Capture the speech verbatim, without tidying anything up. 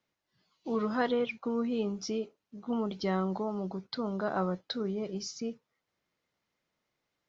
uruhare rw'ubuhinzi bw'umuryango mu gutunga abatuye isi